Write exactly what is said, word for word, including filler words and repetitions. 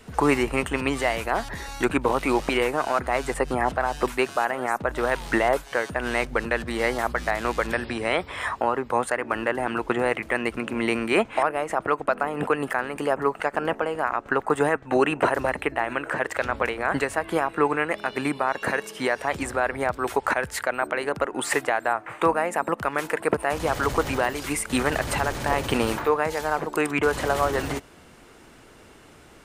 को ही देखने के लिए मिल जाएगा, जो कि बहुत ही ओपी रहेगा। और गाइस जैसा कि यहाँ पर आप लोग देख पा रहे हैं, यहाँ पर जो है ब्लैक टर्टल नेक बंडल भी है, यहाँ पर डायनो बंडल भी है और भी बहुत सारे बंडल है हम लोग को जो है रिटर्न देखने के मिलेंगे। और गाइस आप लोग को पता है इनको निकालने के लिए आप लोग क्या करना पड़ेगा, आप लोग को जो है बोरी भर भर के डायमंड खर्च करना पड़ेगा। जैसा कि आप लोगों ने अगली बार खर्च किया था, इस बार भी आप लोग को खर्च करना पड़ेगा पर उससे ज़्यादा। तो गाइस आप लोग कमेंट करके बताएं कि आप लोग को दिवाली विश इवेंट अच्छा लगता है कि नहीं। तो गाइस अगर आप लोग को ये वीडियो अच्छा लगा हो जल्दी